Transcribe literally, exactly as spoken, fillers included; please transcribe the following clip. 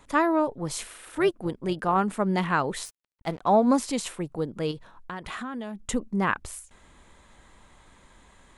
Tara was frequently gone from the house, and almost as frequently Aunt Hannah took naps.